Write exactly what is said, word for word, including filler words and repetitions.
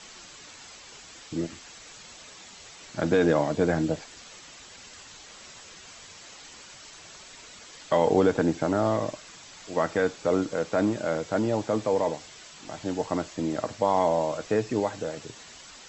تمام. اعدادي او اعدادي هندسه. اه اولى تاني سنه، وبعد كده تل... تانية آه، تانية وتالتة ورابعه، عشان يبقوا خمس سنين، اربعه اساسي وواحده اعدادي.